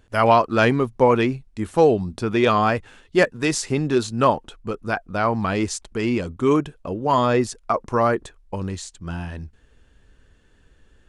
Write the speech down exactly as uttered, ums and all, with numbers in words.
Thou art lame of body, deformed to the eye, yet this hinders not but that thou mayest be a good, a wise, upright, honest man.